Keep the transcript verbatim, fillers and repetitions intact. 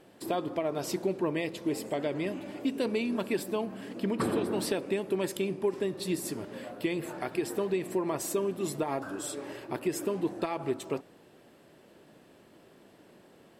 O Estado do Paraná se compromete com esse pagamento e também uma questão que muitas pessoas não se atentam, mas que é importantíssima, que é a questão da informação e dos dados, a questão do tablet para